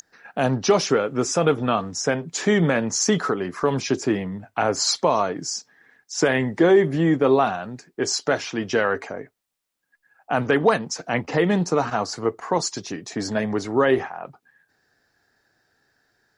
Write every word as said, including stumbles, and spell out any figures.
And Joshua, the son of Nun, sent two men secretly from Shittim as spies, saying, "Go view the land, especially Jericho." And they went and came into the house of a prostitute whose name was Rahab.